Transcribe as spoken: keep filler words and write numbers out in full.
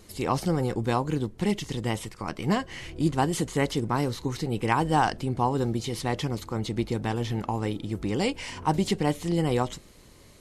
Osnovan je u Beogradu pre četrdeset godina i dvadeset trećeg maja u Skupštini grada tim povodom biće svečanost kojom će biti obeležen ovaj jubilej, a biće predstavljena i